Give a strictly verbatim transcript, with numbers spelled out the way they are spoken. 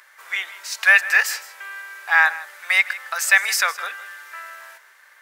We'll stretch this and make a semicircle.